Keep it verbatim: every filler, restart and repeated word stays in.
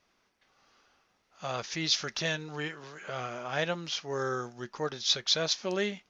Uh, fees for ten re uh, items were recorded successfully.